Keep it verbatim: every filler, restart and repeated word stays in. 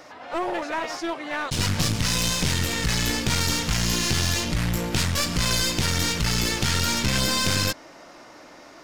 Oh, lâche rien.